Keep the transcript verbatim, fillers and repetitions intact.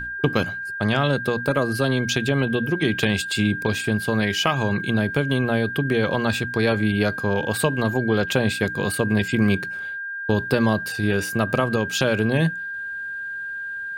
Super, wspaniale. To teraz zanim przejdziemy do drugiej części poświęconej szachom i najpewniej na YouTubie ona się pojawi jako osobna w ogóle część, jako osobny filmik, bo temat jest naprawdę obszerny.